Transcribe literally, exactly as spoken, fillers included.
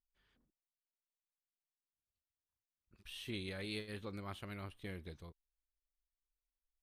Sí, ahí es donde más o menos tienes de todo.